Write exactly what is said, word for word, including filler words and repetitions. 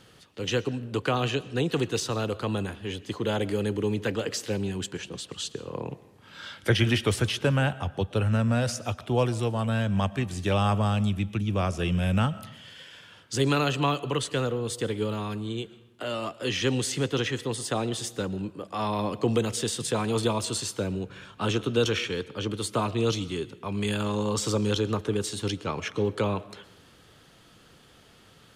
Takže jako dokáže, není to vytesané do kamene, že ty chudé regiony budou mít takhle extrémní neúspěšnost prostě, jo. Takže když to sečteme a podtrhneme, z aktualizované mapy vzdělávání vyplývá zejména? Zejména, že máme obrovské nerovnosti regionální, že musíme to řešit v tom sociálním systému a kombinaci sociálního vzdělávacího systému a že to jde řešit a že by to stát měl řídit a měl se zaměřit na ty věci, co říkám, školka,